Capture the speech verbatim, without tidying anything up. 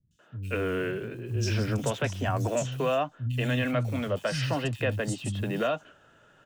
Heu, je je ne pense pas qu'il y ait un grand soir. Emmanuel Macron ne va pas changer de cap à l'issue de ce débat.